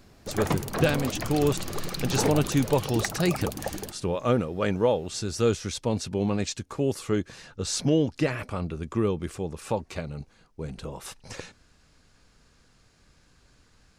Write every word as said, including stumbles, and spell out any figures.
with the damage caused and just one or two bottles taken. Store owner Wayne Rolls says those responsible managed to claw through a small gap under the grill before the fog cannon went off.